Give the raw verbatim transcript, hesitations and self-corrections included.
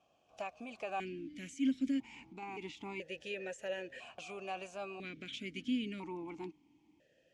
تکمیل کردن تحصیل خود به رشته‌های دیگه مثلا ژورنالیسم و بخش‌های دیگه اینا رو آوردن.